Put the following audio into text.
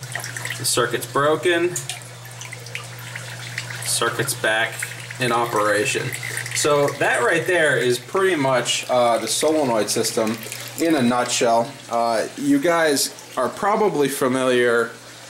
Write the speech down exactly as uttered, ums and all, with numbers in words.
The circuit's broken. Circuit's back in operation. So that right there is pretty much uh, the solenoid system in a nutshell. Uh, you guys are probably familiar